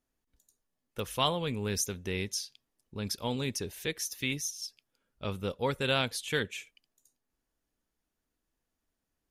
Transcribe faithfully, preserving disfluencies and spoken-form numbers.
The following list of dates links only to fixed feasts of the Orthodox Church.